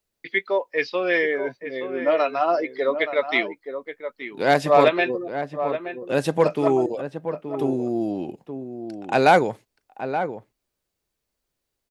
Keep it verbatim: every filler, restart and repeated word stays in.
eso de, de, de una granada y creo que es creativo. Y creo que es creativo. Gracias por tu, gracias por, gracias por tu, gracias por tu, tu, tu halago, halago.